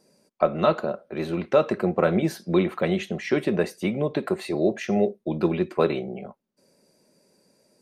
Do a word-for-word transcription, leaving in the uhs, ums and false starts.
Однако результат и компромисс были в конечном счете достигнуты ко всеобщему удовлетворению.